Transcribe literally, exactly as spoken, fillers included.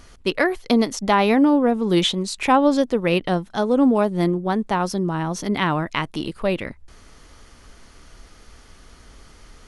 The Earth in its diurnal revolutions travels at the rate of a little more than one thousand miles an hour at the equator.